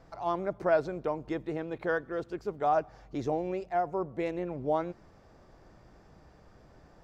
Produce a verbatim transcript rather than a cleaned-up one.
omnipresent. Don't give to him the characteristics of God. He's only ever been in one